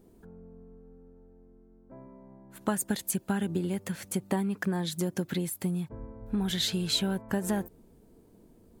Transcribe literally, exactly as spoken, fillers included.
В паспорте пара билетов, «Титаник» нас ждет у пристани. Можешь еще отказаться.